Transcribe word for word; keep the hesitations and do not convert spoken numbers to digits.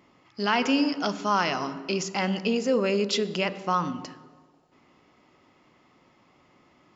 Lighting a fire is an easy way to get found.